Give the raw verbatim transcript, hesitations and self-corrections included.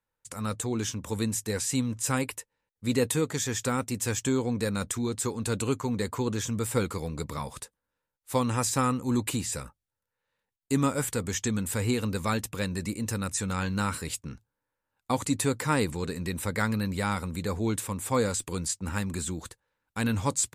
der anatolischen Provinz Dersim zeigt, wie der türkische Staat die Zerstörung der Natur zur Unterdrückung der kurdischen Bevölkerung gebraucht. Von Hassan Ulukisa. Immer öfter bestimmen verheerende Waldbrände die internationalen Nachrichten. Auch die Türkei wurde in den vergangenen Jahren wiederholt von Feuersbrünsten heimgesucht, einen Hotspot